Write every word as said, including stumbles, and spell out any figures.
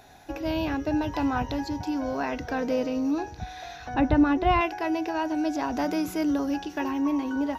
देख रहे हैं यहाँ पे मैं टमाटर जो थी वो ऐड कर दे रही हूँ। और टमाटर ऐड करने के बाद हमें ज़्यादा देर से लोहे की कढ़ाई में नहीं रख